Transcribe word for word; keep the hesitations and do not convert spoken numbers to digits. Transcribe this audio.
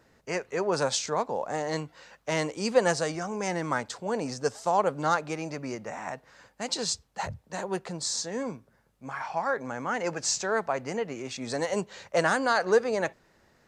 It, it was a struggle. And, and even as a young man in my twenties, the thought of not getting to be a dad, that just, that, that would consume my heart and my mind. It would stir up identity issues. And, and, and I'm not living in a